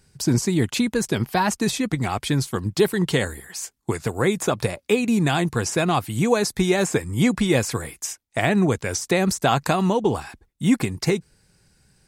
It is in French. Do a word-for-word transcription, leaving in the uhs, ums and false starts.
and see your cheapest and fastest shipping options from different carriers. With rates up to eighty-nine percent off U S P S and U P S rates. And with the Stamps dot com mobile app, you can take